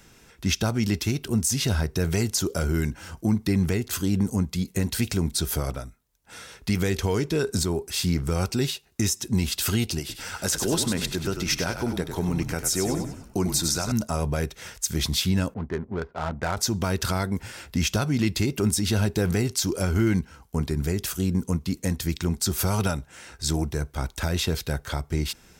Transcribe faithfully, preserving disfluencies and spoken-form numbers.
die Stabilität und Sicherheit der Welt zu erhöhen und den Weltfrieden und die Entwicklung zu fördern. Die Welt heute, so Xi wörtlich, ist nicht friedlich. Als Großmächte wird die Stärkung der Kommunikation und Zusammenarbeit zwischen China und den U S A dazu beitragen, die Stabilität und Sicherheit der Welt zu erhöhen und den Weltfrieden und die Entwicklung zu fördern, so der Parteichef der K P.